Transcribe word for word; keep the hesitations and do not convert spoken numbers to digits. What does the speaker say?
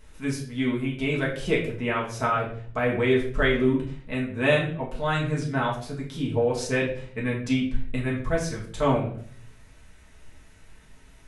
this view, he gave a kick at the outside by way of prelude, and then, applying his mouth to the keyhole, said in a deep and impressive tone,